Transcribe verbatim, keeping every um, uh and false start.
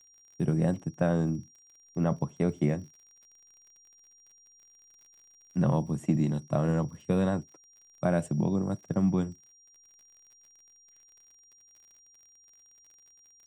pero que antes estaba en un apogeo gigante. No, pues City no estaba en un apogeo tan alto. Para hace poco nomás eran buenos.